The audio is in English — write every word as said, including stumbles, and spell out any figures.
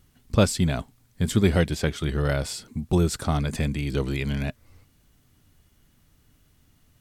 Plus, you know, it's really hard to sexually harass BlizzCon attendees over the internet.